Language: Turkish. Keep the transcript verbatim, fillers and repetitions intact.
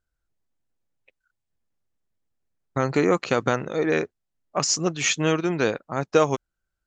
Kanka yok ya, ben öyle aslında düşünürdüm de, hatta